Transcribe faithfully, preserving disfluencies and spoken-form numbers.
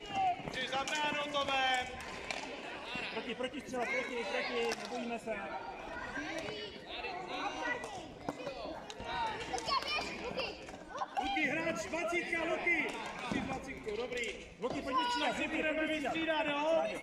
Tři za bránou, Tome! Proti, proti střela, proti, proti, nebojíme se. Luky, hráč, dvacítka, Luky! Luky, dvacítku, dobrý. Luky, pojď střídat, si budeme vystřídat, jo?